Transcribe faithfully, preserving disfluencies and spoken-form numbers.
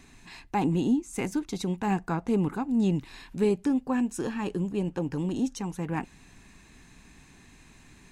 tại Mỹ sẽ giúp cho chúng ta có thêm một góc nhìn về tương quan giữa hai ứng viên Tổng thống Mỹ trong giai đoạn